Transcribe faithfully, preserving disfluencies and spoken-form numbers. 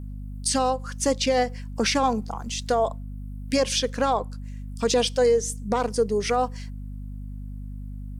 co chcecie osiągnąć. To pierwszy krok, chociaż to jest bardzo dużo,